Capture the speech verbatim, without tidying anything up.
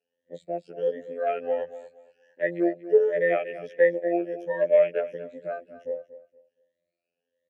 responsibility for your own life, and you'll burn out if you spend all your time on nothing you can't control.